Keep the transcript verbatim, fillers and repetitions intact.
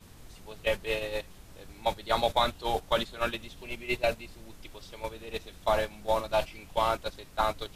si potrebbe, eh, mo vediamo quanto, quali sono le disponibilità di tutti, possiamo vedere se fare un buono da cinquanta, settanta,